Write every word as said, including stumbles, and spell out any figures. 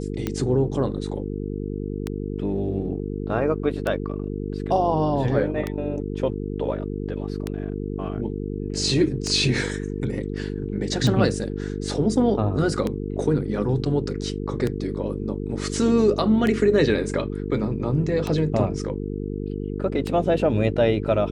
え、いつ頃からなんですか？と大学時代からですけど、あじゅうねんちょっとはやってますかね。はい。じゅうねんめちゃくちゃ長いですね。そもそも何ですか、こういうのやろうと思ったきっかけっていうか、なもう普通あんまり触れないじゃないですか。これ な, なんで始めたんですか？きっかけ一番最初はムエタイから